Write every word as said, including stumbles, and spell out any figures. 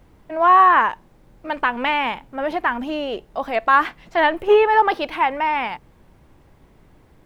เป็นว่ามันตังค์แม่มันไม่ใช่ตังค์พี่โอเคปะฉะนั้นพี่ไม่ต้องมาคิดแทนแม่